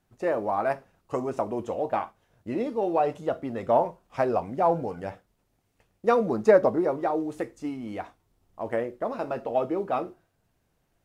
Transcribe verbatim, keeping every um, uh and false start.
即係話咧佢會受到阻隔。而呢個位置入邊嚟講係臨幽門嘅，幽門即係代表有休息之意啊。OK， 咁係咪代表緊